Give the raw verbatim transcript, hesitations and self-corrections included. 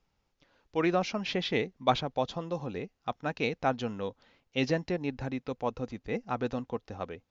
পরিদর্শন শেষে বাসা পছন্দ হলে আপনাকে তার জন্য এজেন্টের নির্ধারিত পদ্ধতিতে আবেদন করতে হবে।